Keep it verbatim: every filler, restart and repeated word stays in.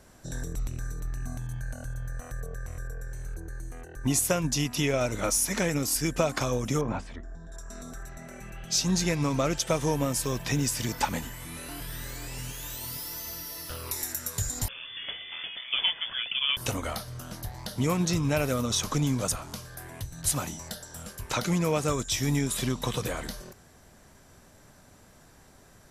日産 ジーティーアール が世界のスーパーカーを凌駕する。新次元のマルチパフォーマンスを手にするために。たのが日本人ならではの職人技、つまり匠の技を注入することである。